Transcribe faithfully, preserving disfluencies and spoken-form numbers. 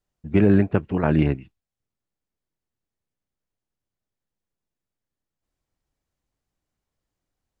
الفيلا اللي انت بتقول عليها دي.